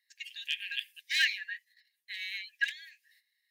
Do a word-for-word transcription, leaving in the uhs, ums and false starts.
questão de uma campanha, né? É, então,